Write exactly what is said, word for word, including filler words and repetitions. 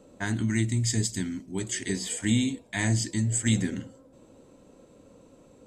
An operating system which is free as in freedom.